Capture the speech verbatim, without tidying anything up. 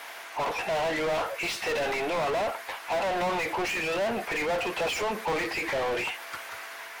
Ordenagailua ixtera nindoala, hara non ikusi dudan pribatutasun politika hori.